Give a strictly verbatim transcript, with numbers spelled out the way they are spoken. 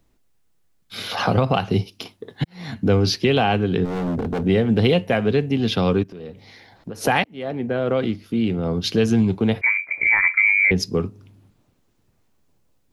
حرام عليك. ده مشكلة عادل إمام، ده, ده بيعمل، ده هي التعبيرات دي اللي شهرته يعني. بس عادي يعني، ده رأيك فيه، ما مش لازم نكون احنا ناس برضه.